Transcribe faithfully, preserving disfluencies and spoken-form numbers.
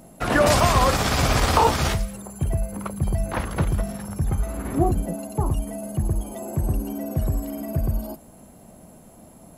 You're hard! Oh. What the fuck?